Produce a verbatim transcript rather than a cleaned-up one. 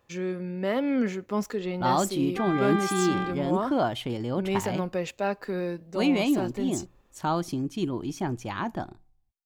Je m'aime, je pense que j'ai une 老举 assez 重人 bonne 气 estime de 人 moi, 客水流 mais ça 柴 n'empêche pas que 为 dans 原永 certaines 定 situations 操行记录一项甲等